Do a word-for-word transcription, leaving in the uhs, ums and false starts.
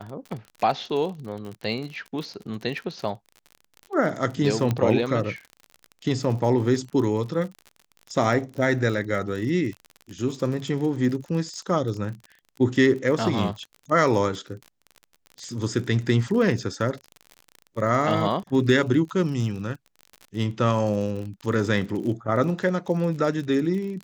Passou, não, não, tem discuss... não tem discussão. Ué, aqui Deu em São Paulo, cara, de... aqui em São Paulo, vez por outra, sai, cai delegado aí, justamente envolvido com esses caras, né? Porque é o uhum. seguinte, qual é a lógica? Você tem que ter influência, certo? Para uhum. poder abrir o caminho, né? Então, por exemplo, o cara não quer na comunidade dele